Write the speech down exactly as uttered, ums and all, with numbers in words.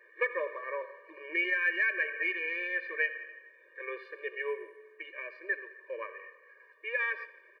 လွတ်တော်မှာတော့နေရာရနိုင်သေးတယ်ဆိုတဲ့ဒီလိုစနစ်မျိုး P R စနစ်လို့ခေါ်ပါတယ် P R